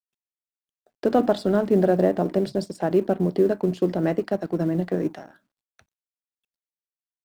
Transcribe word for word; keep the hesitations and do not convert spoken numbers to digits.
Tot el personal tindrà dret al temps necessari per motiu de consulta mèdica degudament acreditada.